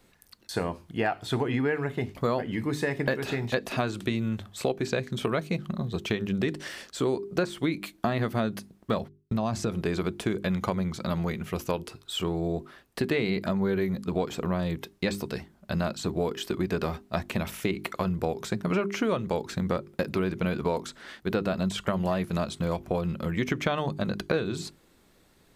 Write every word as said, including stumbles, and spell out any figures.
So, yeah. So what are you wearing, Ricky? Well, you go second for a change. It has been sloppy seconds for Ricky. That was a change indeed. So this week I have had, well, in the last seven days I've had two incomings and I'm waiting for a third. So today I'm wearing the watch that arrived yesterday, and that's the watch that we did a, a kind of fake unboxing. It was a true unboxing, but it had already been out of the box. We did that on Instagram Live, and that's now up on our YouTube channel, and it is